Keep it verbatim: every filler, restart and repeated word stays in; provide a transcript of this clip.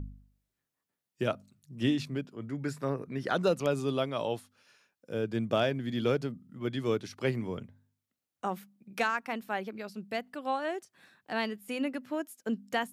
Ja, gehe ich mit. Und du bist noch nicht ansatzweise so lange auf äh, den Beinen wie die Leute, über die wir heute sprechen wollen. Auf gar keinen Fall. Ich habe mich aus dem Bett gerollt, meine Zähne geputzt und das